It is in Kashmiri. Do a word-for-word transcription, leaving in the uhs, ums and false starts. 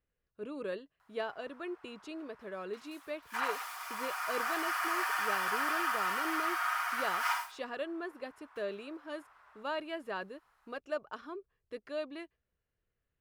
روٗرَل یا أربن ٹیٖچنٛگ میتھڈالجی پٮ۪ٹھ یہِ زِ أربنَس منٛز یا روٗرَل گامَن منٛز یا شہرن منٛز گژھِ تعلیٖم حظ واریاہ زیادٕ مطلب اہم تہٕ قٲبلِ۔